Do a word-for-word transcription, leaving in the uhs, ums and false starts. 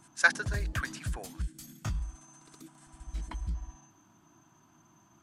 Saturday twenty-fourth.